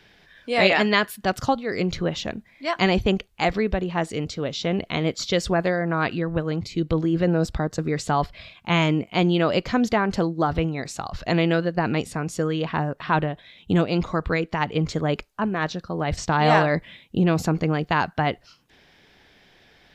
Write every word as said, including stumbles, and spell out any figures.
Yeah, right? yeah. And that's that's called your intuition. Yeah. And I think everybody has intuition, and it's just whether or not you're willing to believe in those parts of yourself. And, and you know, it comes down to loving yourself. And I know that that might sound silly, how, how to, you know, incorporate that into like a magical lifestyle yeah. or, you know, something like that. But